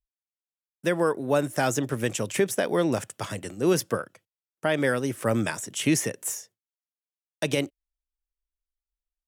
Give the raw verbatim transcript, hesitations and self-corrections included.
There were one thousand provincial troops that were left behind in Louisbourg, primarily from Massachusetts. Again,